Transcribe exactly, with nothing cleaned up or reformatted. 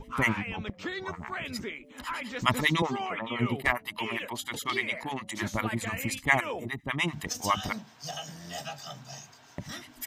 I am the king of frenzy. I just ma tra i nomi che vengono indicati come possessori di conti del paradiso fiscale direttamente o attraverso